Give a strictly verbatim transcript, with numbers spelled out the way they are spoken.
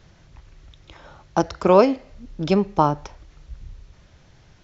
открой гемпад